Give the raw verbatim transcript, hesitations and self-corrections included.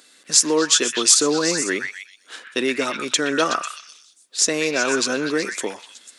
His lordship was so angry that he got me turned off, saying I was ungrateful.